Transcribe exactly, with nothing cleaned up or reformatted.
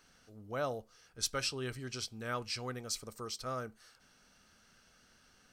well, especially if you're just now joining us for the first time.